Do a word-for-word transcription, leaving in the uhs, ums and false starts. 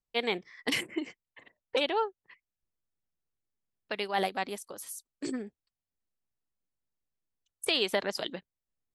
tienen, pero, pero igual hay varias cosas. Sí, se resuelve.